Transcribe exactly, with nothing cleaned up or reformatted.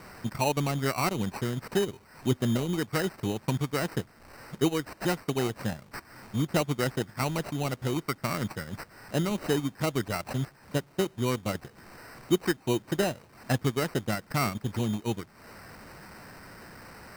and call them on your auto insurance too, with the Know Your Price tool from Progressive. It works just the way it sounds. You tell Progressive how much you want to pay for car insurance, and they'll show you coverage options that fit your budget. Get your quote today at Progressive dot com to join the over